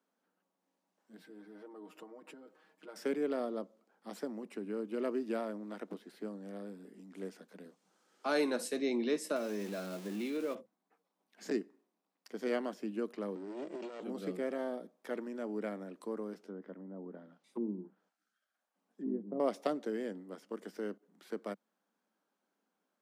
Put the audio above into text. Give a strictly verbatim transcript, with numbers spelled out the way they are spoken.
Ese, ese me gustó mucho. La serie la, la hace mucho. Yo, yo la vi ya en una reposición, era inglesa, creo. ¿Hay una serie inglesa de la, del libro? Sí, que se llama así, Yo Claudio. Y la Yo música Claudio. Era Carmina Burana, el coro este de Carmina Burana. Mm. Y está bastante bien, porque se, se